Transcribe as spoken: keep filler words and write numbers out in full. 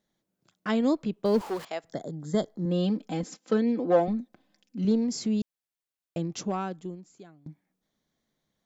I know people who have the exact name as Fann Wong Lim Swee and Chua Joon Siang